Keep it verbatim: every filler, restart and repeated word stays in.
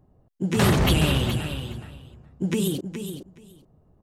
B game. B B B.